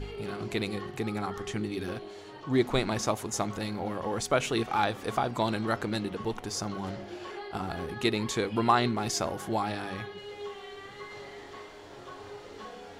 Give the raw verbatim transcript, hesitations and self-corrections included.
you know, getting a, getting an opportunity to reacquaint myself with something, or, or especially if I've if I've gone and recommended a book to someone, uh, getting to remind myself why I